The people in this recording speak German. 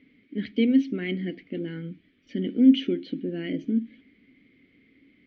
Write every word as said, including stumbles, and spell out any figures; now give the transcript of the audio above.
Nachdem es Meinhard gelang, seine Unschuld zu beweisen,